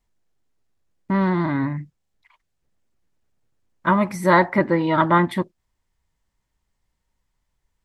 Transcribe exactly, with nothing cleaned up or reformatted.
Hmm. Ama güzel kadın ya. Ben çok